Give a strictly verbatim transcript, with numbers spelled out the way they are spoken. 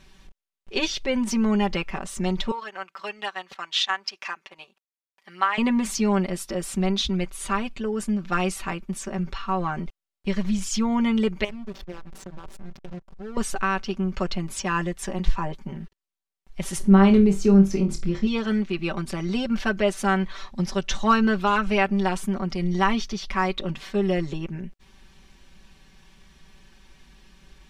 Ich bin Simona Deckers, Mentorin und Gründerin von Shanti Company. Meine Mission ist es, Menschen mit zeitlosen Weisheiten zu empowern, ihre Visionen lebendig werden zu lassen und ihre großartigen Potenziale zu entfalten. Es ist meine Mission zu inspirieren, wie wir unser Leben verbessern, unsere Träume wahr werden lassen und in Leichtigkeit und Fülle leben.